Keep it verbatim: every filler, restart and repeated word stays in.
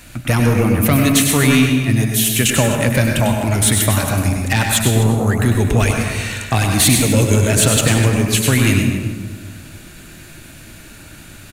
Download it on your phone. It's free, and it's just called F M Talk one oh six point five on the App Store or at Google Play. Uh, you see the logo, that's us. Download it. It's free, and